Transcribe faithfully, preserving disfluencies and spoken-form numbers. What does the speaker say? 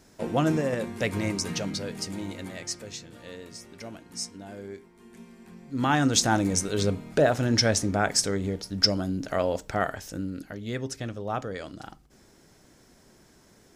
One of the big names that jumps out to me in the exhibition is the Drummonds. Now, my understanding is that there's a bit of an interesting backstory here to the Drummond Earl of Perth, and are you able to kind of elaborate on that?